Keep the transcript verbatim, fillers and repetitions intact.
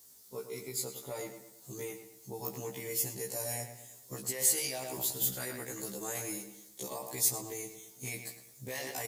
और एक एक सब्सक्राइब हमें बहुत मोटिवेशन देता है। और जैसे ही आप सब्सक्राइब बटन को दबाएंगे तो आपके सामने एक बेल